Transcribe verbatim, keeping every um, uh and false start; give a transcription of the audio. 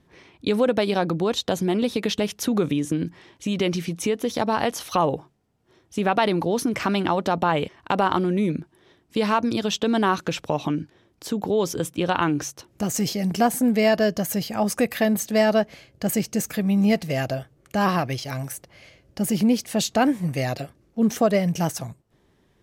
Ihr wurde bei ihrer Geburt das männliche Geschlecht zugewiesen. Sie identifiziert sich aber als Frau. Sie war bei dem großen Coming-out dabei, aber anonym. Wir haben ihre Stimme nachgesprochen. Zu groß ist ihre Angst. Dass ich entlassen werde, dass ich ausgegrenzt werde, dass ich diskriminiert werde. Da habe ich Angst. Dass ich nicht verstanden werde. Und vor der Entlassung.